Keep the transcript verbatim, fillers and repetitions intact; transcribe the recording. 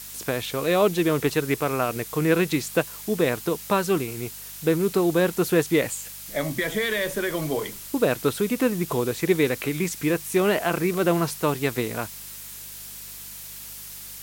Special e oggi abbiamo il piacere di parlarne con il regista Uberto Pasolini. Benvenuto Uberto su S B S. È un piacere essere con voi. Uberto, sui titoli di coda si rivela che l'ispirazione arriva da una storia vera.